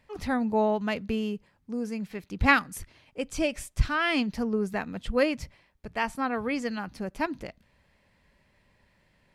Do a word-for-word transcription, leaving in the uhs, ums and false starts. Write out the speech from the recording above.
long-term goal might be losing fifty pounds. It takes time to lose that much weight, but that's not a reason not to attempt it.